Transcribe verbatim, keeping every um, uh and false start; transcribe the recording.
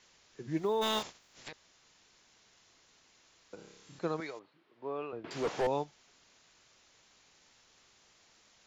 If you know economic of world and Singapore